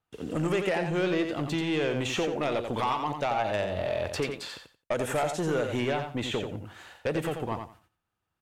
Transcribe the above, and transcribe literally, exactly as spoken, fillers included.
Og nu vil jeg gerne høre lidt om de missioner eller programmer, der er tænkt. Og det første hedder H E R A-missionen. Hvad er det for et program?